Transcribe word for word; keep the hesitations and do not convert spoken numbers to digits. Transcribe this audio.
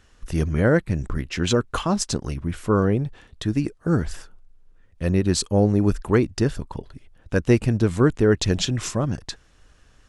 The American preachers are constantly referring to the earth, and it is only with great difficulty that they can divert their attention from it.